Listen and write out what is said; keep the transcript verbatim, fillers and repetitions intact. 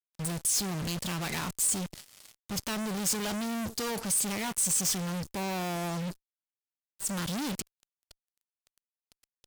tra ragazzi. Portando l'isolamento, questi ragazzi si sono un po' smarriti.